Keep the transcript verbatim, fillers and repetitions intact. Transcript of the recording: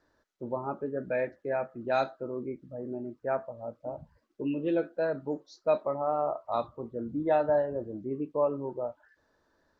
तो वहाँ पे जब बैठ के आप याद करोगे कि भाई मैंने क्या पढ़ा था, तो मुझे लगता है बुक्स का पढ़ा आपको जल्दी याद आएगा, जल्दी रिकॉल होगा।